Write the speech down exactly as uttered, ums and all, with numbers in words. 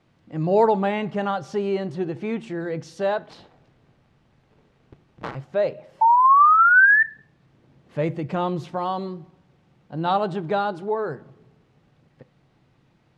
And mortal man cannot see into the future except by faith. Faith that comes from a knowledge of God's Word.